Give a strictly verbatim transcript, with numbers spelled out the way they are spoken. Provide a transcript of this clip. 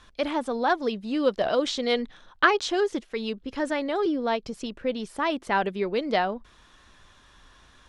It has a lovely view of the ocean, and I chose it for you because I know you like to see pretty sights out of your window.